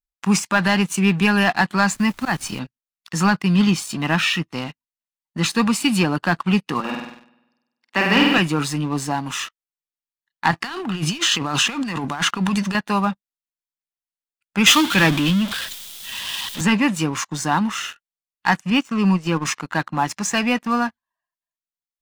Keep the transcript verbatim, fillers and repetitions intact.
Пусть подарит тебе белое атласное платье, золотыми листьями расшитое, да чтобы сидело как влитое. Тогда и пойдешь за него замуж. А там, глядишь, и волшебная рубашка будет готова. Пришел коробейник, зовет девушку замуж. Ответила ему девушка, как мать посоветовала.